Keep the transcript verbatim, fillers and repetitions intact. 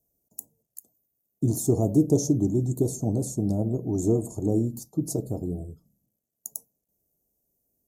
Il sera détaché de l'Éducation nationale aux œuvres laïques toute sa carrière.